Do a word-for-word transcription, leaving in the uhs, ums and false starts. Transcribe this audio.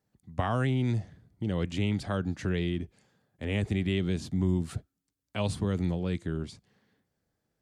barring, you know, a James Harden trade and Anthony Davis move elsewhere than the Lakers,